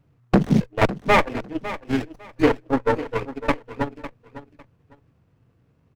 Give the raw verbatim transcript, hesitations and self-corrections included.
La part la plus